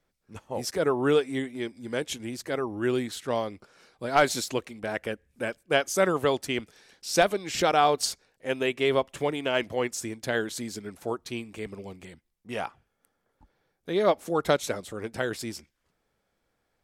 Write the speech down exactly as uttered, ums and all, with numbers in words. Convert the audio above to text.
No. He's got a really you, you you mentioned he's got a really strong. Like I was just looking back at that that Centerville team, seven shutouts, and they gave up twenty-nine points the entire season, and fourteen came in one game. Yeah, they gave up four touchdowns for an entire season.